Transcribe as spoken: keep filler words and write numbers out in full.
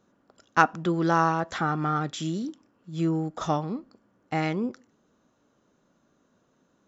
Abdullah Tarmugi EU Kong and